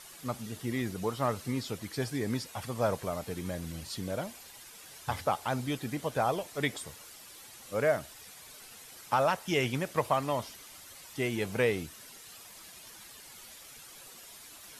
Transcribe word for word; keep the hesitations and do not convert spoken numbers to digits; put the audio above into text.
να το διαχειρίζεται. Μπορείς να ρυθμίσεις ότι ξέρεις τι, εμείς αυτά τα αεροπλάνα περιμένουμε σήμερα. Αυτά. Αν δει οτιδήποτε άλλο, ρίξ' το. Ωραία. Αλλά τι έγινε, προφανώς και οι Εβραίοι